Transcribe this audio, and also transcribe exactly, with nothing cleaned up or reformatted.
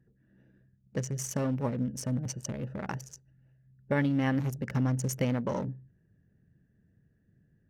This is so important, so necessary for us. Burning Man has become unsustainable.